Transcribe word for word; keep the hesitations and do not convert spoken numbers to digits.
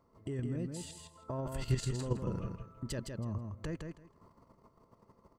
image of his lover. Jat, take